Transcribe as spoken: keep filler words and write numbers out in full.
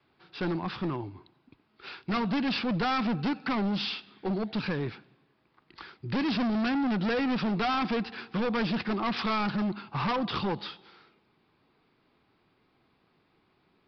zijn hem afgenomen. Nou, dit is voor David de kans om op te geven. Dit is een moment in het leven van David waarop hij zich kan afvragen, houdt God